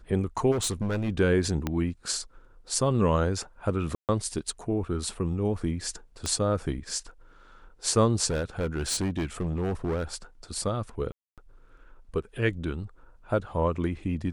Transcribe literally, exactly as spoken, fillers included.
In the course of many days and weeks, sunrise had advanced its quarters from northeast to southeast. Sunset had receded from northwest to southwest. But Egdon had hardly heeded